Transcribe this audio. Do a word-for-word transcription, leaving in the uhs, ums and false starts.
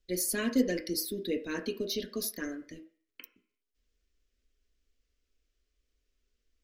pressate dal tessuto epatico circostante.